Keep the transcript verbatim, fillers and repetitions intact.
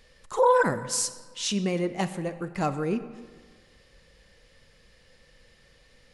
Of course. She made an effort at recovery.